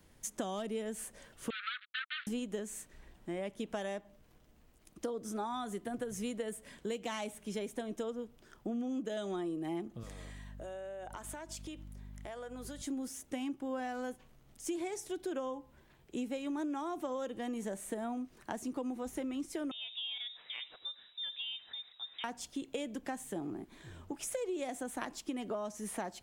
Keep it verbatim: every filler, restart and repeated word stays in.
histórias, vidas, né, aqui para todos nós e tantas vidas legais que já estão em todo o mundão aí, né? Uhum. Uh, a Satic, ela nos últimos tempos, ela se reestruturou e veio uma nova organização, assim como você mencionou, Satic Educação, né? O que seria essa Satic Negócios e Satic